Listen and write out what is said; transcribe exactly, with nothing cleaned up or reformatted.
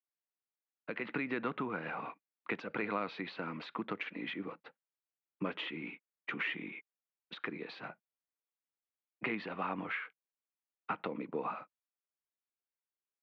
A keď príde do tuhého, keď sa prihlási sám skutočný život, mlčí, čuší, skrie sa. Gejza Vámoš a Tomi Boha.